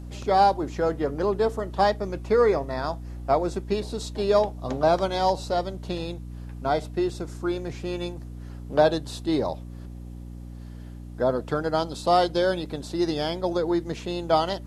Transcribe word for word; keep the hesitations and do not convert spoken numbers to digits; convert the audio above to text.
Job, we've showed you a little different type of material now. That was a piece of steel, eleven L seventeen, nice piece of free machining leaded steel. Got to turn it on the side there, and you can see the angle that we've machined on it.